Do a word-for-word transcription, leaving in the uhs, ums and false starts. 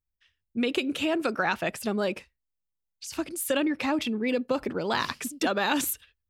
making Canva graphics. And I'm like, just fucking sit on your couch and read a book and relax, dumbass.